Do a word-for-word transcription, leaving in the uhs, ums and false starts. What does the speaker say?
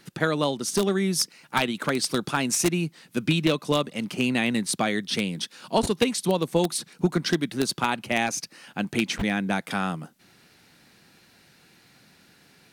Parallel Distilleries, I D Chrysler Pine City, the B-Dale Club, and K nine Inspired Change. Also, thanks to all the folks who contribute to this podcast on patreon dot com.